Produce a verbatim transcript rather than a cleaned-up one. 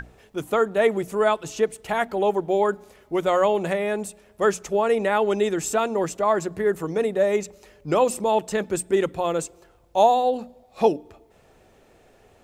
The third day we threw out the ship's tackle overboard with our own hands. Verse twenty, now when neither sun nor stars appeared for many days, no small tempest beat upon us, all hope